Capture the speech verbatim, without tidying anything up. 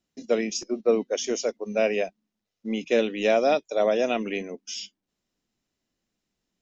de l'Institut d'Educació Secundària Miquel Biada treballen amb Linux.